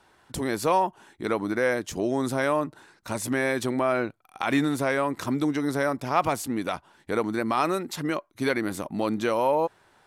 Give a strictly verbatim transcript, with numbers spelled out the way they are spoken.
통해서 여러분들의 좋은 사연, 가슴에 정말 아리는 사연, 감동적인 사연 다 받습니다. 여러분들의 많은 참여 기다리면서 먼저